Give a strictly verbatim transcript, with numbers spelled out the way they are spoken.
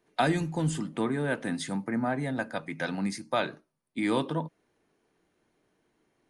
Hay un consultorio de atención primaria en la capital municipal y otro